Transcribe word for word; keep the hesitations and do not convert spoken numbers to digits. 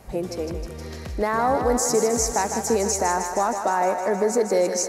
painting. Now, when students, faculty, and staff walk by or visit digs,